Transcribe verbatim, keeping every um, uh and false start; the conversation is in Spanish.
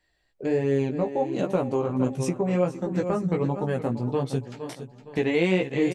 Eh, no comía tanto realmente, sí comía bastante pan, pero no comía tanto. Entonces, creé